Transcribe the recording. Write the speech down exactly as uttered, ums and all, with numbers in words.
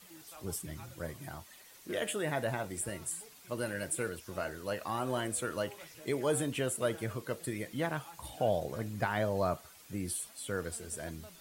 listening right now. We actually had to have these things called internet service providers, like online service. Like it wasn't just like you hook up to the, you had to call, like dial up these services and